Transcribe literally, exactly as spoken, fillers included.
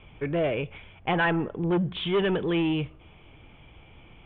day, and I'm legitimately